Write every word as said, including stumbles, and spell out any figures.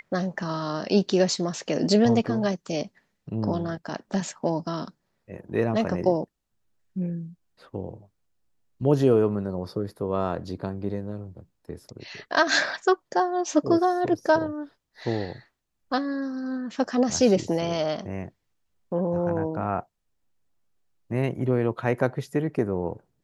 なんかいい気がしますけど、自分で考本当。えて、こううん。なんか出す方が、えで、なんなんかね、かこう、うん。そう。文字を読むのが遅い人は時間切れになるんだって、それで。あ、そっか、そそうこがあるか。そうそう。そああ、そう悲う。らしいですしいですよ。ね。ね。なかなうん。か、ね、いろいろ改革してるけど、